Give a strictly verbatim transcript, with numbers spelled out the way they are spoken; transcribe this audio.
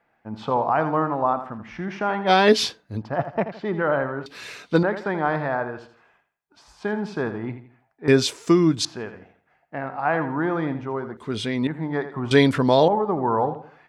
And so I learn a lot from shoe shine guys and taxi drivers. The next thing I had is Sin City is Food City. And I really enjoy the cuisine. You can get cuisine from all over the world.